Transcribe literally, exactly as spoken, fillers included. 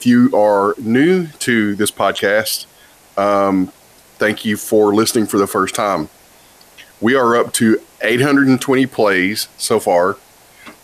if you are new to this podcast, um, thank you for listening for the first time. We are up to eight hundred twenty plays so far.